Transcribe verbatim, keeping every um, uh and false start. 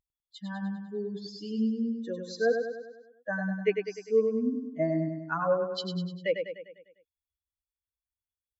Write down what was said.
Chan Fu Sin Joseph, Tan Teck Soon, and Ow Chin Teck.